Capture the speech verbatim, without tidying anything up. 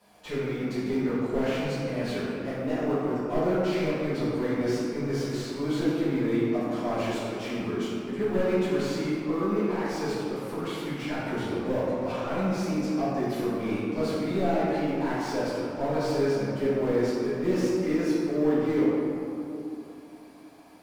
Tune in to get your questions answered and network with other champions of greatness in this exclusive community of conscious achievers. If you're ready to receive early access to the first few chapters of the book, behind-the-scenes updates from me, plus V I P access to bonuses and giveaways, this is for you.